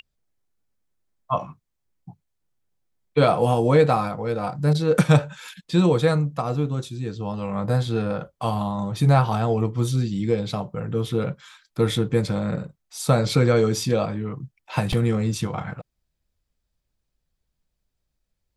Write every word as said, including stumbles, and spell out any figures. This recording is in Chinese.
啊，对啊，我我也打，我也打，但是其实我现在打的最多其实也是王者荣耀，但是嗯、呃现在好像我都不是一个人上分，都是都是变成算社交游戏了，就喊兄弟们一起玩了。